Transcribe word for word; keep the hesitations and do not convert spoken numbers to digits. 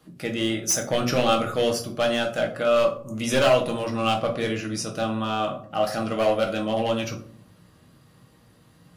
kedy sa končilo na vrchole stúpania, tak uh, vyzeralo to možno na papieri, že by sa tam uh, Alejandro Valverde mohlo niečo